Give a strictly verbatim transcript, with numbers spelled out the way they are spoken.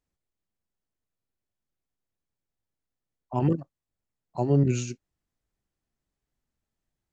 Ama ama müzik